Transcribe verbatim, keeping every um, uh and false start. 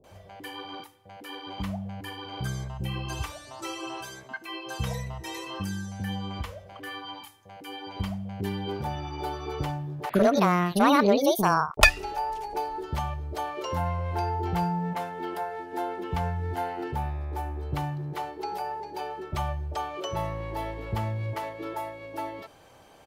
구독이랑 좋아요 눌릴 수 있어.